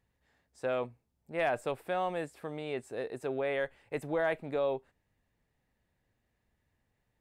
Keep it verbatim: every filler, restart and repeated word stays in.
So yeah, so film is, for me, it's it's a where it's where I can go